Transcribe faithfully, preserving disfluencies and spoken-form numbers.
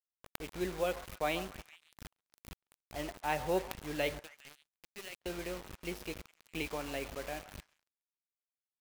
it will work fine, and I hope you like. If you like the video, please click on like button.